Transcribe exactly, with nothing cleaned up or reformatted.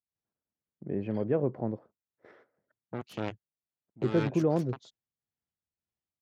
Mais j'aimerais bien reprendre. OK. Et toi, Bah, du coup, du le coup, je hand? pense